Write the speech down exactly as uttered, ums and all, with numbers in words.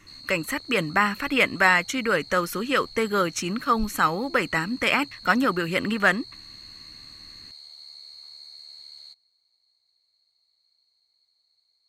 Cảnh sát biển ba phát hiện và truy đuổi tàu số hiệu T G chín không sáu bảy tám T S có nhiều biểu hiện nghi vấn.